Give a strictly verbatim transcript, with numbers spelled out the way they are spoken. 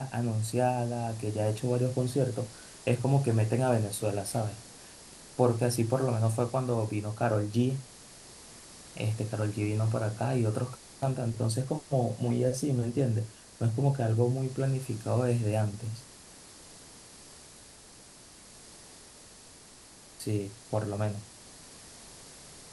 anunciada, que ya ha hecho varios conciertos, es como que meten a Venezuela, ¿sabes? Porque así por lo menos fue cuando vino Karol G, este Karol G vino para acá y otros cantantes, entonces como muy así, ¿me entiendes? No es como que algo muy planificado desde antes, sí, por lo menos.